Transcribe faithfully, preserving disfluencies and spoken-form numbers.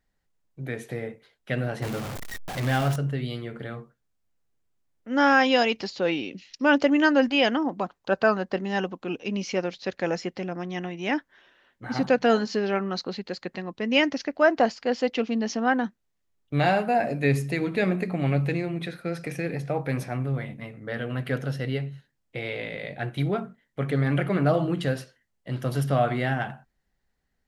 de este, ¿qué andas haciendo? Eh, me va bastante bien, yo creo. No, yo ahorita estoy, bueno, terminando el día, ¿no? Bueno, tratando de terminarlo porque he iniciado cerca de las siete de la mañana hoy día. Y estoy Ajá. tratando de cerrar unas cositas que tengo pendientes. ¿Qué cuentas? ¿Qué has hecho el fin de semana? Nada, de este, últimamente como no he tenido muchas cosas que hacer, he estado pensando en, en ver una que otra serie eh, antigua, porque me han recomendado muchas, entonces todavía